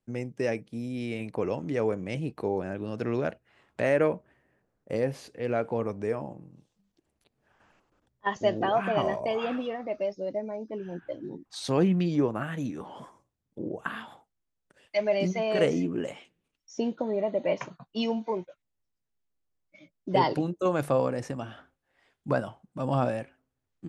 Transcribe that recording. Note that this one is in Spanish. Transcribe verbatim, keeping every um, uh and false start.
mente aquí en Colombia o en México o en algún otro lugar, pero es el acordeón. Acertado, te ganaste ¡Wow! diez millones de pesos, eres el más inteligente del mundo. Soy millonario. ¡Wow! Te mereces Increíble. cinco millones de pesos y un punto. El Dale. punto me favorece más. Bueno, vamos a ver.